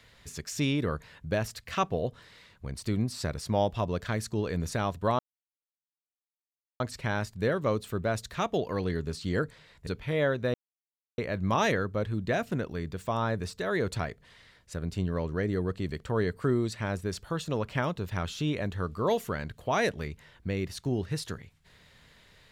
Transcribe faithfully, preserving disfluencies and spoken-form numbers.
Succeed or Best Couple when students at a small public high school in the South Bronx cast their votes for Best Couple earlier this year. There's a pair they admire but who definitely defy the stereotype. seventeen-year-old radio rookie Victoria Cruz has this personal account of how she and her girlfriend quietly made school history.